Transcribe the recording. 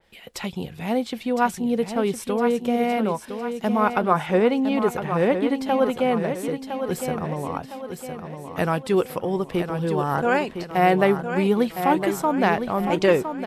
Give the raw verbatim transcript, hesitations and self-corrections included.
taking advantage of you, taking asking you to tell your story again, or am I am I hurting you? Does it hurt you to tell it again? They said, listen, I'm alive. Listen, I'm alive. And I do it for all the people who aren't. Correct. And they really focus on that. They do.